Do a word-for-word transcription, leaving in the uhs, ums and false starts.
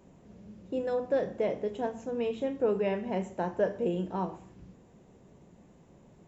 he noted that the transformation programme has started paying off